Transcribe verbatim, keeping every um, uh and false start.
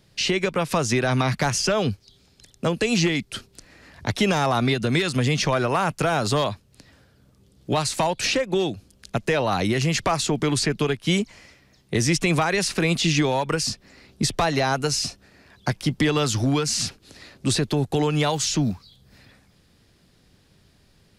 chega para fazer a marcação, não tem jeito. Aqui na Alameda mesmo, a gente olha lá atrás, ó, o asfalto chegou até lá e a gente passou pelo setor aqui. Existem várias frentes de obras espalhadas aqui pelas ruas do setor Colonial Sul.